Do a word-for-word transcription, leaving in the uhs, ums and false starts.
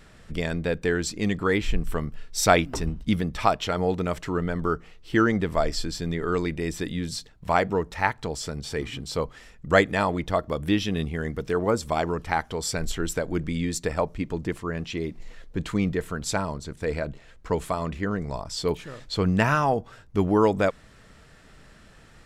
Again, that there's integration from sight and even touch. I'm old enough to remember hearing devices in the early days that used vibrotactile sensation. So right now we talk about vision and hearing, but there was vibrotactile sensors that would be used to help people differentiate between different sounds if they had profound hearing loss. So, sure. so now the world that